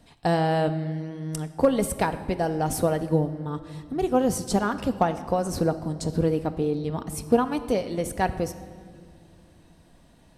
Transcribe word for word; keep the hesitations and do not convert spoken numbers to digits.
ehm, con le scarpe dalla suola di gomma. Non mi ricordo se c'era anche qualcosa sull'acconciatura dei capelli, ma sicuramente le scarpe